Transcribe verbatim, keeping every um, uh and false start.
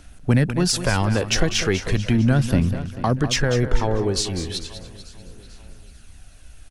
When it was found that treachery could do nothing, arbitrary power was used.